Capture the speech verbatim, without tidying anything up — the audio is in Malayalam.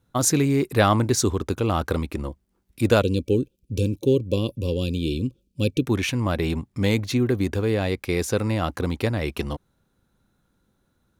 അസിലയെ രാമന്റെ സുഹൃത്തുക്കൾ ആക്രമിക്കുന്നു, ഇതറിഞ്ഞപ്പോൾ ധൻകോർ ബാ ഭവാനിയെയും മറ്റ് പുരുഷന്മാരെയും മേഘ്ജിയുടെ വിധവയായ കേസറിനെ ആക്രമിക്കാൻ അയയ്ക്കുന്നു.